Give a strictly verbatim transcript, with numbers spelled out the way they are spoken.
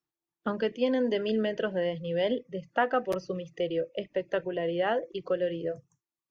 Aunque tienen de mil metros de desnivel, destaca por su misterio, espectacularidad y colorido.